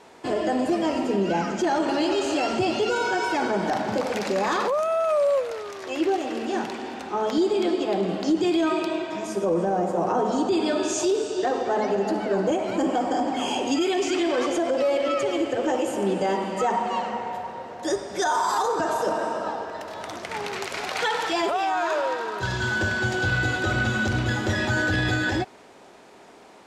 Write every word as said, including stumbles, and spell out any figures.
였다는 생각이 듭니다. 자, 우리 웨니 씨한테 뜨거운 박수 한 번 더 부탁드릴게요. 네, 이번에는요, 어, 이대령이라는 이대령 가수가 올라와서, 아, 이대령 씨라고 말하기는 좀 그런데, 이대령 씨를 모셔서 노래를 청해 듣도록 하겠습니다. 자, 뜨거운 박수! 함께 하세요.